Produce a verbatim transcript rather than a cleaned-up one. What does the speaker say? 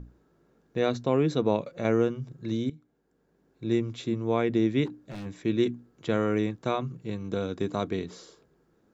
there are stories about Aaron Lee, Lim Chee Wai David and Philip Jeyaretnam in the database.